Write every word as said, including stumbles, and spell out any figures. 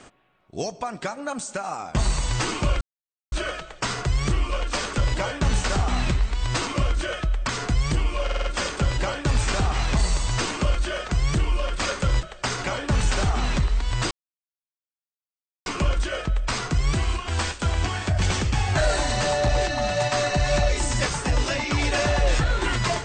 오빤 강남스타일 강남스타일